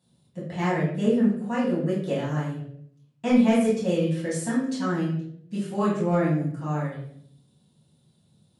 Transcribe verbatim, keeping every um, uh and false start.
The parrot gave him quite a wicked eye, and hesitated for some time before drawing a card.